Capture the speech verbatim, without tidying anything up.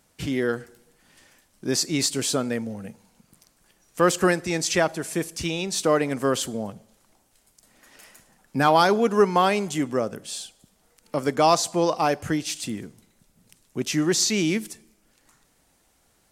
here this Easter Sunday morning. First Corinthians chapter fifteen, starting in verse one. Now I would remind you, brothers, of the gospel I preached to you, which you received,